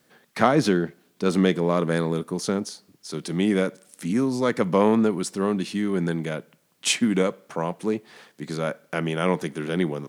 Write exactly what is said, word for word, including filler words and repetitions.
Kaiser doesn't make a lot of analytical sense. So to me, that feels like a bone that was thrown to Hugh and then got chewed up promptly, because I, I mean, I don't think there's anyone